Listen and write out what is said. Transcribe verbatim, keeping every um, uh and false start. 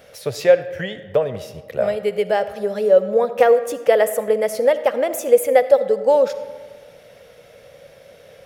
sociale, puis dans l'hémicycle. Oui, des débats a priori moins chaotiques qu'à l'Assemblée nationale, car même si les sénateurs de gauche